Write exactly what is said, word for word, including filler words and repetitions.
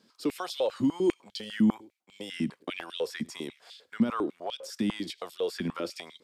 So first of all, who do you need on your real estate team? No matter what stage of real estate investing